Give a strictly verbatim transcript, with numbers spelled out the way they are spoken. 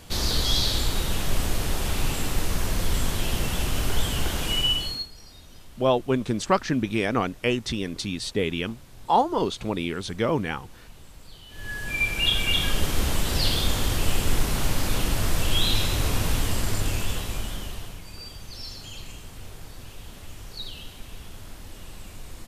Well, when construction began on A T and T Stadium, almost twenty years ago now,